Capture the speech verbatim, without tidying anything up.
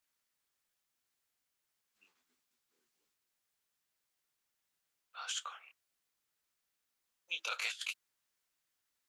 確かに。見た景色。